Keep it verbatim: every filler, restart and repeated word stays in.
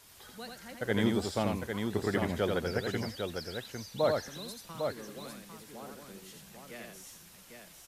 I can use the sun to pretty much tell the direction, tell the direction, but, but,